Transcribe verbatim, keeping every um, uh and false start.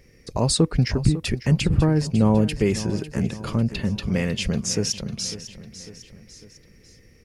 also contribute to enterprise knowledge bases and content management systems.